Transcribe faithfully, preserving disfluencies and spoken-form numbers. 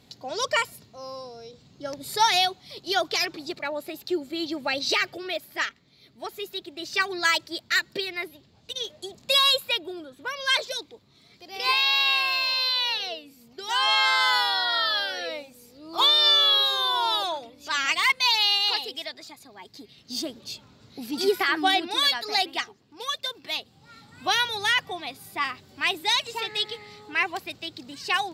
Com o Lucas. Oi. Eu sou eu. E eu quero pedir pra vocês que o vídeo vai já começar. Vocês têm que deixar o like apenas em, em três segundos. Vamos lá junto. três, dois, um. Parabéns. Conseguiram deixar seu like? Gente, o vídeo Isso tá foi muito, muito legal. legal. Muito bem. Vamos lá começar. Mas antes você tem que, mas você tem que deixar o